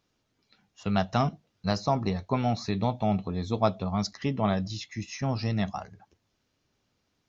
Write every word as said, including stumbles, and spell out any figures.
Ce matin, l'Assemblée a commencé d'entendre les orateurs inscrits dans la discussion générale.